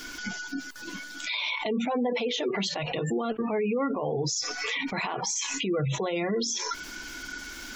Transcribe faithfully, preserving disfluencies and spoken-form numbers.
And from the patient perspective, what are your goals? Perhaps fewer flares,